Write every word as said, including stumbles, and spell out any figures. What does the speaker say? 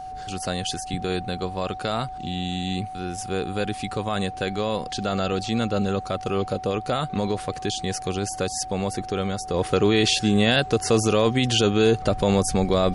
Rzucanie wszystkich do jednego worka i zweryfikowanie tego, czy dana rodzina, dany lokator, lokatorka mogą faktycznie skorzystać z pomocy, którą miasto oferuje. Jeśli nie, to co zrobić, żeby ta pomoc mogła